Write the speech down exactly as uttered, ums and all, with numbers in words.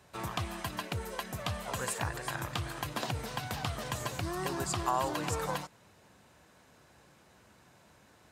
I was satisfied. It was always cold.